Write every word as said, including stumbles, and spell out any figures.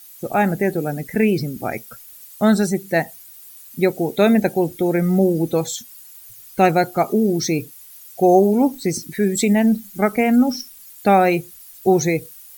Se on aina tietynlainen kriisin paikka. On se sitten joku toimintakulttuurin muutos tai vaikka uusi koulu, siis fyysinen rakennus tai uusi